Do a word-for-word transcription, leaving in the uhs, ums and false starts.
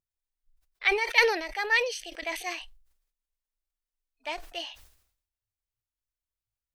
あなたの仲間にしてください。だって、